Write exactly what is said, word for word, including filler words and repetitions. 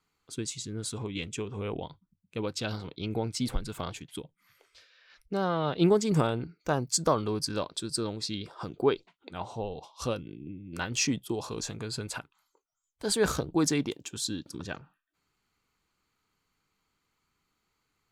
所以其实那时候研究都会往要不要加上什么荧光基团这方向去做。那荧光基团，但知道人都会知道，就是这东西很贵，然后很难去做合成跟生产。但是因为很贵这一点，就是怎么讲？